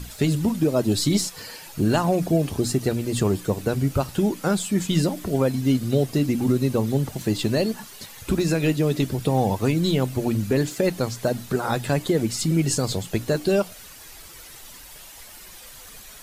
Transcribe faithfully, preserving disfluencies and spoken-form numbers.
Facebook de Radio six. La rencontre s'est terminée sur le score d'un but partout, insuffisant pour valider une montée des Boulonnais dans le monde professionnel. Tous les ingrédients étaient pourtant réunis hein, pour une belle fête, un stade plein à craquer avec six mille cinq cents spectateurs.